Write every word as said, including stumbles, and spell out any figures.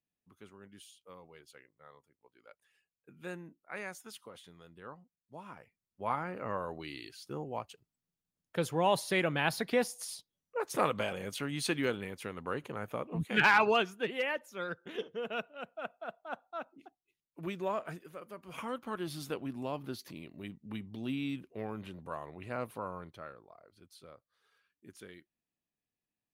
because we're going to do, oh, wait a second. I don't think we'll do that. Then I ask this question then, Daryl, why? Why are we still watching? Because we're all sadomasochists. That's not a bad answer. You said you had an answer in the break, and I thought, okay. That was the answer. we love the, the hard part is, is that we love this team. We we bleed orange and brown. We have for our entire lives. It's a, it's a